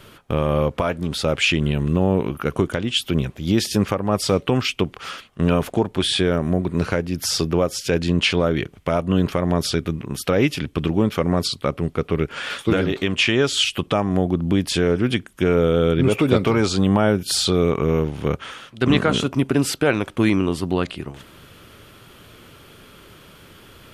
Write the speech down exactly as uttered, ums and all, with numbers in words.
по одним сообщениям, но какое количество нет. Есть информация о том, что в корпусе могут находиться двадцать один человек. По одной информации это строитель, по другой информации, о том, который дали эм че эс, что там могут быть люди, ребята, ну, которые занимаются в... Да мне кажется, это не принципиально, кто именно заблокирован.